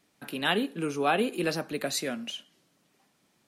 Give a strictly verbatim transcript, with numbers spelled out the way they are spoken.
maquinari, l'usuari i les aplicacions.